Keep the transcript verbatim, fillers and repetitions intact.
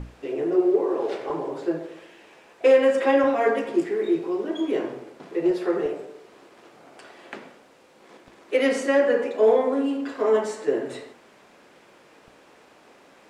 thing in the world, almost. And, and it's kind of hard to keep your equilibrium. It is for me. It is said that the only constant